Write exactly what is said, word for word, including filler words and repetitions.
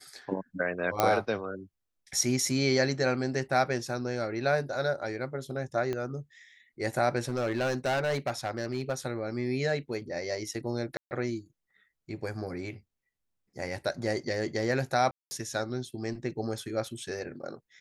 Como que vaina es Joda. fuerte, man. Sí, sí, ella literalmente estaba pensando en abrir la ventana. Había una persona que estaba ayudando. Ella estaba pensando en abrir la ventana y pasarme a mí para salvar mi vida. Y pues ya ella hice con el carro y, y pues morir. Ya, ya, está, ya, ya, ya ella lo estaba procesando en su mente cómo eso iba a suceder, hermano.